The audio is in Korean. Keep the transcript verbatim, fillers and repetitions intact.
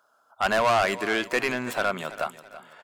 아내와 아이들을 때리는 사람이었다.